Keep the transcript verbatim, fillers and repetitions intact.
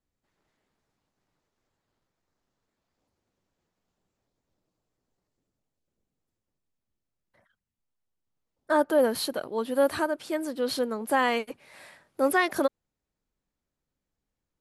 啊，对的，是的，我觉得他的片子就是能在能在可能。